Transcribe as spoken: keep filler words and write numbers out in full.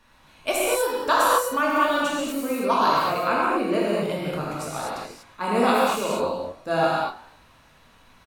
It's that's my financially free life. Like, I'm going to be living in the countryside. I know that for sure, but